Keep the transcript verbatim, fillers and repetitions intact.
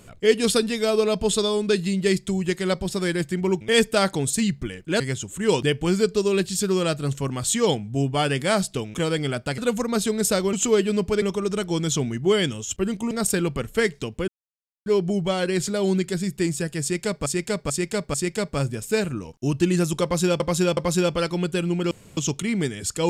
Ellos han llegado a la posada donde Jinja instruye que la posadera está involucrada está con Simple, la que sufrió. Después de todo el hechicero de la transformación, Bubba de Gaston, creada en el ataque de transformación es algo, incluso ellos no pueden, lo que los dragones son muy buenos, pero incluyen hacerlo perfecto, pero Pero Bubar es la única existencia que sí es capaz, sí es capaz, sí es capaz, sí es capaz de hacerlo. Utiliza su capacidad, capacidad, capacidad para cometer numerosos crímenes,